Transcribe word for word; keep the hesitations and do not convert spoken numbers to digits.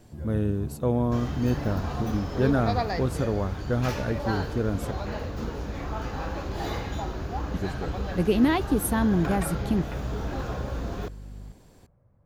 mai tsawon mita hudu yana ƙosarwa don haka ake kiransa. Daga ina ake samun gazikin?